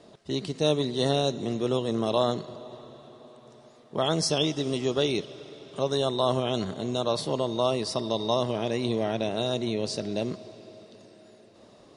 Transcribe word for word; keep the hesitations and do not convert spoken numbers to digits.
في كتاب الجهاد من بلوغ المرام. وعن سعيد بن جبير رضي الله عنه أن رسول الله صلى الله عليه وعلى آله وسلم